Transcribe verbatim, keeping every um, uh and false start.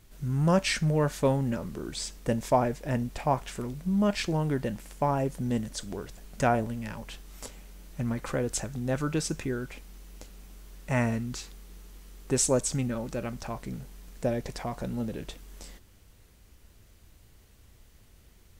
much more phone numbers than five and talked for much longer than five minutes worth dialing out. And my credits have never disappeared. And this lets me know that I'm talking, that I could talk unlimited.